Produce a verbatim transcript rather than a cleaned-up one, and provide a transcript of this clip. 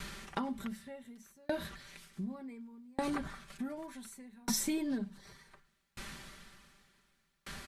Entre frères et sœurs, Moine et Monial plongent ses racines